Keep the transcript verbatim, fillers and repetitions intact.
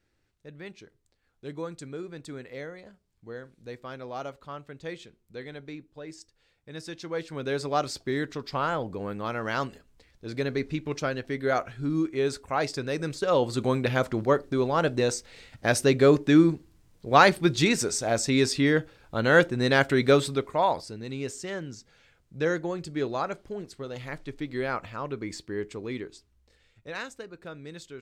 adventure. They're going to move into an area where they find a lot of confrontation. They're going to be placed in a situation where there's a lot of spiritual trial going on around them. There's going to be people trying to figure out who is Christ, and they themselves are going to have to work through a lot of this as they go through life with Jesus, as he is here on earth, and then after he goes to the cross, and then he ascends. There are going to be a lot of points where they have to figure out how to be spiritual leaders. And as they become ministers